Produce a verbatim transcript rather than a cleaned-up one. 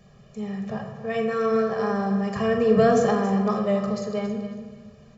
Yeah, but right now uh, my current neighbours are not very close to them.